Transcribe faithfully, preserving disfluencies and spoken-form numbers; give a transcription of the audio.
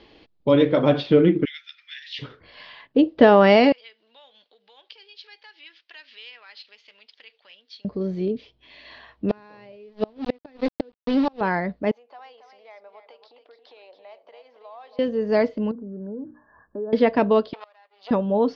Pode acabar tirando o emprego do médico. Então, é. é Bom, o bom é que a gente vai estar vivo para ver. Eu acho que vai ser muito frequente, inclusive. Mas vamos ver qual vai ser o desenrolar. Mas então é isso, Guilherme. Eu vou ter que ir porque, né, três lojas exercem muito de mim. Hoje acabou aqui meu horário de almoço.